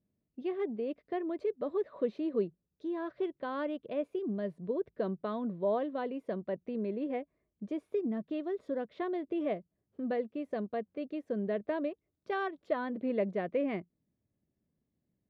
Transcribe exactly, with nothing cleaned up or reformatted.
यह देखकर मुझे बहुत खुशी हुई कि आखिरकार एक ऐसी मजबूत कंपाउंड वॉल वाली संपत्ति मिली है जिससे न केवल सुरक्षा मिलती है, बल्कि संपत्ति की सुंदरता में चार चांद भी लग जाते हैं।